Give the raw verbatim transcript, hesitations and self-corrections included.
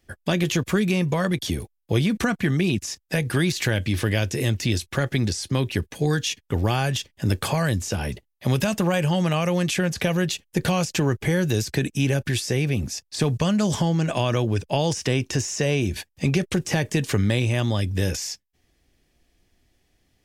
like it's your pregame barbecue. While you prep your meats, that grease trap you forgot to empty is prepping to smoke your porch, garage, and the car inside. And without the right home and auto insurance coverage, the cost to repair this could eat up your savings. So bundle home and auto with Allstate to save and get protected from mayhem like this.